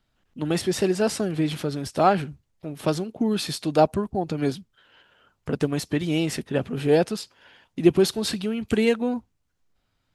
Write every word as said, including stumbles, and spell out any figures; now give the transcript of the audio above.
numa especialização, em vez de fazer um estágio, com- fazer um curso, estudar por conta mesmo, para ter uma experiência, criar projetos e depois conseguir um emprego